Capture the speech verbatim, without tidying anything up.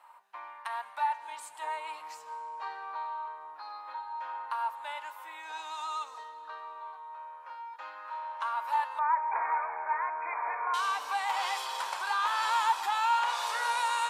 and bad mistakes. I've made a few. I've had my tail back kicked in my face, but I've come through.